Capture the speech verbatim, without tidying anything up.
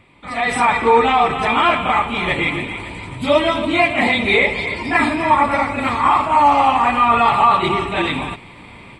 ऐसा टोला और जमात बाकी रहेगी जो लोग ये कहेंगे नहनु अदरकना आबाअना अला हादिहिल कलिमा,